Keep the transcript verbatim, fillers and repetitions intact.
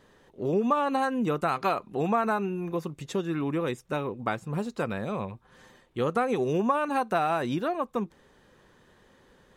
오만한 여당, 아까 오만한 것으로 비춰질 우려가 있다고 말씀하셨잖아요. 여당이 오만하다 이런 어떤